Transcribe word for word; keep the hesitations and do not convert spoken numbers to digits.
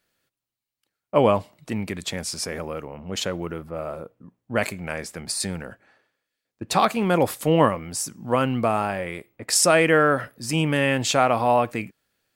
Oh well, didn't get a chance to say hello to them. Wish I would have uh, recognized them sooner. The Talking Metal forums run by Exciter, Z-Man, Shotaholic, they